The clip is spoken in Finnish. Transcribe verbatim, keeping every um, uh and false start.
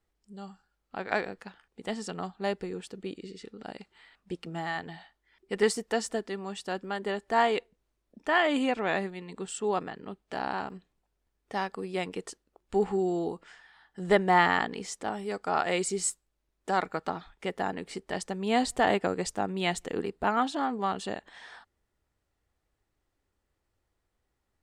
No, aika, aika, mitä se sanoo? Leipäjuusto biisi sillai. Big man. Ja tietysti tästä täytyy muistaa, että mä en tiedä, että tää ei, tää ei hirveän hyvin niinku suomennut tää, tää kun jenkit puhuu the manista, joka ei siis tarkoita ketään yksittäistä miestä, eikä oikeastaan miestä ylipäänsä, vaan se